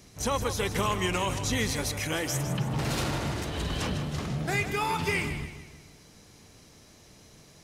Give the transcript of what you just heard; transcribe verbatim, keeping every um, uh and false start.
Tough as they come, you know. Jesus Christ. Hey, doggy!